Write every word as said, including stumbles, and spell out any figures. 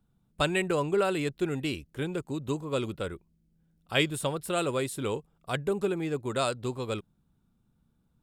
పన్నెండు అంగుళాల ఎత్తు నుండి క్రిందకు దూకగలుగుతారు. ఐదు సంవత్సరాల వయసులో అడ్డంకుల మీద కూడా దూకగలుగుతారు.